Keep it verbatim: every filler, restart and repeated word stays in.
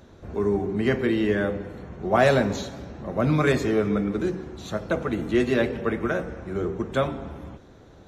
ஒரு மிகப்பெரிய வயலன்ஸ் வன்முறை செய்வது என்பது சட்டப்படி ஜே ஜே ஆக்ட் படி கூட இது ஒரு குற்றம்.